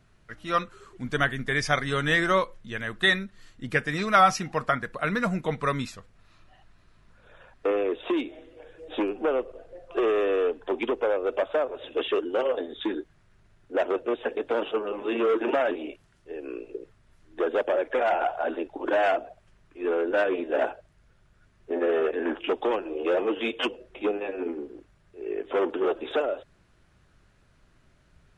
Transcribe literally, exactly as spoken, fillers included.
región, un tema que interesa a Río Negro y a Neuquén, y que ha tenido un avance importante, al menos un compromiso. Eh, sí, sí, bueno, eh, un poquito para repasar la situación, ¿no? Es decir, las represas que están sobre el río del Mari, en, de allá para acá, Alecurá, Piedra del Águila, eh, el Chocón y Arroyito, tienen, eh, fueron privatizadas.